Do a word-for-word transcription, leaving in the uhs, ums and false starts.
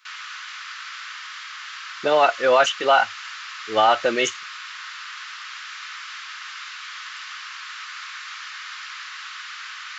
Não, eu acho que lá, lá também...